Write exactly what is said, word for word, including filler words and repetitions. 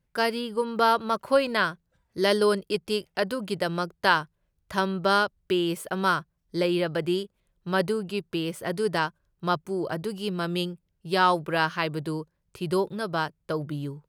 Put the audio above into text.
ꯀꯔꯤꯒꯨꯝꯕ ꯃꯈꯣꯏꯅ ꯂꯂꯣꯟ ꯏꯇꯤꯛ ꯑꯗꯨꯒꯤꯗꯃꯛꯇ ꯊꯝꯕ ꯄꯦꯖ ꯑꯃ ꯂꯩꯔꯕꯗꯤ, ꯃꯗꯨꯒꯤ ꯄꯦꯖ ꯑꯗꯨꯗ ꯃꯄꯨ ꯑꯗꯨꯒꯤ ꯃꯃꯤꯡ ꯌꯥꯎꯕ꯭ꯔꯥ ꯍꯥꯏꯕꯗꯨ ꯊꯤꯗꯣꯛꯅꯕ ꯇꯧꯕꯤꯌꯨ꯫